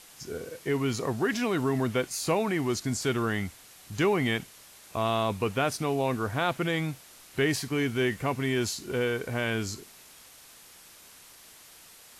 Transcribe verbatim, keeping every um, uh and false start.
uh, it was originally rumored that Sony was considering doing it, uh, but that's no longer happening. Basically, the company is uh, has